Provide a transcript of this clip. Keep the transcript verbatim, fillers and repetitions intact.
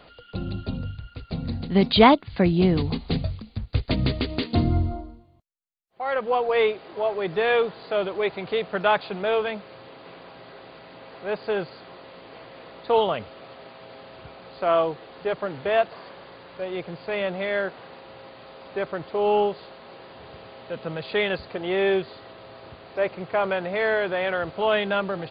The jet for you. Part of what we, what we do so that we can keep production moving, this is tooling. So different bits that you can see in here, different tools that the machinists can use. They can come in here, they enter employee number,